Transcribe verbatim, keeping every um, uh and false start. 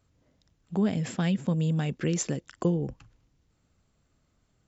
go and find for me my bracelet go